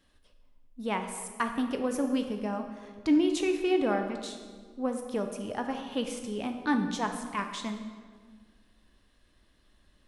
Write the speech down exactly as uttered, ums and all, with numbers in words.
Yes, I think it was a week ago, Dmitri Fyodorovich was guilty of a hasty and unjust action.